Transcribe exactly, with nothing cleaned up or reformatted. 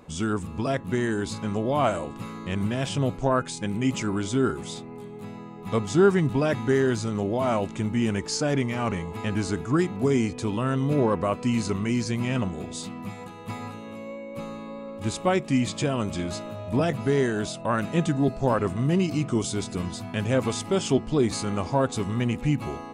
observed black bears in the wild, and national parks and nature reserves. Observing black bears in the wild can be an exciting outing and is a great way to learn more about these amazing animals. Despite these challenges, black bears are an integral part of many ecosystems and have a special place in the hearts of many people.